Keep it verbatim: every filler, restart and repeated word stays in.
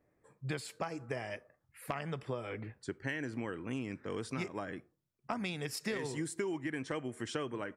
despite that, find the plug. Japan is more lenient though. It's not yeah, like. I mean, it's still. It's, you still will get in trouble for sure, but like